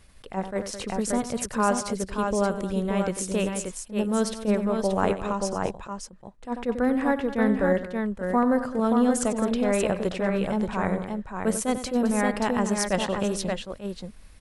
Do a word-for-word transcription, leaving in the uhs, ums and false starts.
efforts to present its cause to the people of the United States in the most favorable light possible. Doctor Bernhard Dernberg, former colonial secretary of the German Empire, was sent to America as a special agent.